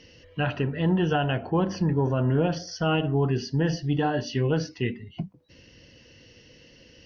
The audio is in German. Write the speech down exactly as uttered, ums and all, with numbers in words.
Nach dem Ende seiner kurzen Gouverneurszeit wurde Smith wieder als Jurist tätig.